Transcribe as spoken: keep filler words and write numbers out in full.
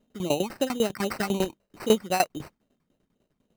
オーストラリア開催に政府が一